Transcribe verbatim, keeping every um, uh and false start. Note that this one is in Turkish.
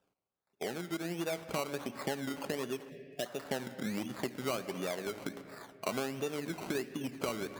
Onun durumu biraz karmaşık. Son bir senedir, hatta son yedi sekiz aydır yani. Ama ondan önce sürekli gitti alıyor.